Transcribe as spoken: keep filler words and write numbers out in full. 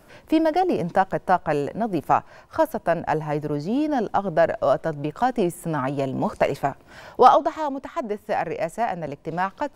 في مجال إنتاج الطاقة النظيفة خاصة الهيدروجين الأخضر وتطبيقاته الصناعية المختلفة. وأوضح متحدث الرئاسة أن الاجتماع قد